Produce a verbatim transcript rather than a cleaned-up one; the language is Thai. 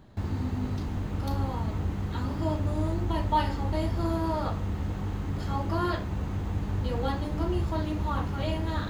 ก็เอาเถอะมึงปล่อยปล่อยเขาไปเถอะเขาก็เดี๋ยววันหนึ่งก็มีคนรีพอร์ตเขาเองอะ